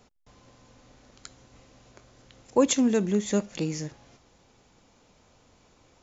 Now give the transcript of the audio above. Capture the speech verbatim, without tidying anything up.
очень люблю сюрпризы